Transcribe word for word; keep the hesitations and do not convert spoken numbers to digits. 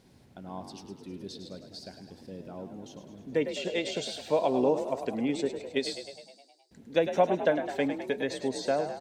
an artist would do this as like the second or third album or something? They it's just for a love of the music. It's they probably don't think that this will sell.